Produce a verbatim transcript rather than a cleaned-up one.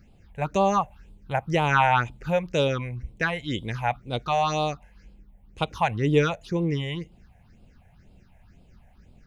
แล้วก็รับยาเพิ่มเติมได้อีกนะครับแล้วก็พักผ่อนเยอะๆช่วงนี้